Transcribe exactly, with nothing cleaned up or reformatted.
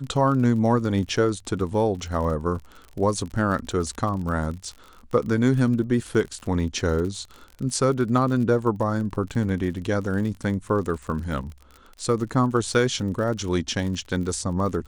Tar knew more than he chose to divulge, however, was apparent to his comrades, but they knew him to be fixed when he chose, and so did not endeavor by importunity to gather anything further from him. So the conversation gradually changed into some other